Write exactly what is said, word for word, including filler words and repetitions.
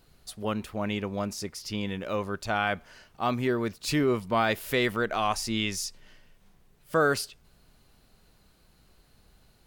It's one twenty to one sixteen in overtime. I'm here with two of my favorite Aussies. First,